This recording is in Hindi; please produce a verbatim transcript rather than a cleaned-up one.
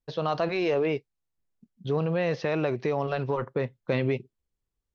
सुना था कि अभी जून में सेल लगती है ऑनलाइन पोर्ट पे कहीं भी।